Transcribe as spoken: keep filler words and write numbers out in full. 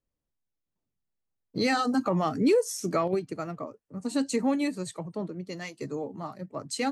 いやー、なんかまあ、ニュースが多いっていうか、なんか、私は地方ニュースしかほとんど見てないけど、まあ、やっぱ治安